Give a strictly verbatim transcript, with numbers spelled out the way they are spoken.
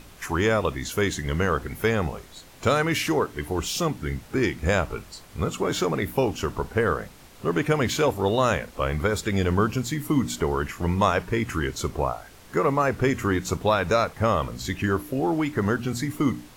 It's realities facing American families. Time is short before something big happens, and that's why so many folks are preparing. They're becoming self-reliant by investing in emergency food storage from My Patriot Supply. Go to my patriot supply dot com and secure four-week emergency food.